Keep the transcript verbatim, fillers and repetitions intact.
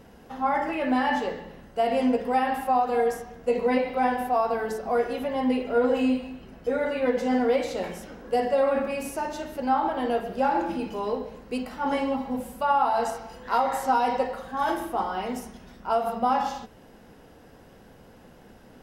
Hardly imagine that in the grandfathers, the great-grandfathers, or even in the early, earlier generations, that there would be such a phenomenon of young people becoming hufaz outside the confines of much